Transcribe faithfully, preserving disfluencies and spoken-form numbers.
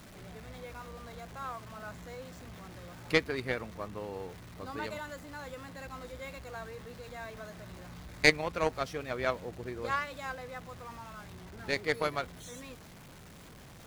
Yo vine llegando donde ella estaba, como a las seis cincuenta. ¿Qué te dijeron cuando, cuando No me querían decir nada, yo me enteré cuando yo llegué que la vi, vi que ella iba detenida. ¿En otras ocasiones había ocurrido ya eso? Ya ella le había puesto la mano a la niña. ¿De qué fue mal?